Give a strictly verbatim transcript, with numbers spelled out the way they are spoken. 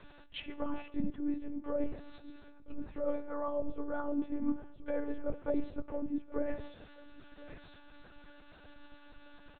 She rushed into his embrace, and throwing her arms around him, buried her face upon his breast.